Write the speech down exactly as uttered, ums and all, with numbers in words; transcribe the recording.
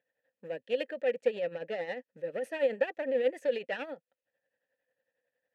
வக்கீலுக்கு படிச்ச என் மகன் விவசாயம் தான் பண்ணுவேன்னு சொல்லிட்டான்.